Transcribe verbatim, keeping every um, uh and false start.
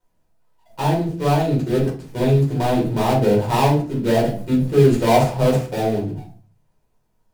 I'm trying to explain to my mother how to get pictures off her phone.